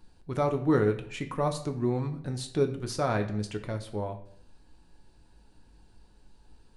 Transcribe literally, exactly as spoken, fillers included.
Without a word, she crossed the room and stood beside Mister Caswall.